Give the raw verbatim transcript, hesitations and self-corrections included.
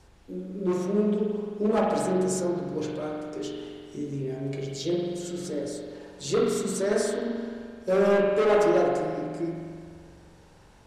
no fundo, uma apresentação de boas práticas e dinâmicas de gente de sucesso. De gente de sucesso uh, pela atividade que, que